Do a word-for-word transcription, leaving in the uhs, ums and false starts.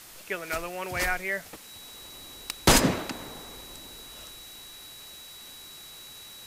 Kill another one way out here.